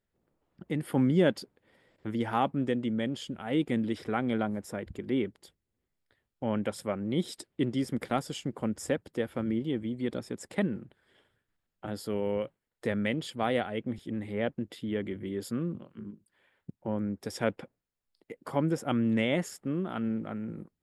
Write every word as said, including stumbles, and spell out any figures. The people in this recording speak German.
informiert, wie haben denn die Menschen eigentlich lange, lange Zeit gelebt. Und das war nicht in diesem klassischen Konzept der Familie, wie wir das jetzt kennen. Also der Mensch war ja eigentlich ein Herdentier gewesen. Und deshalb kommt es am nächsten an, an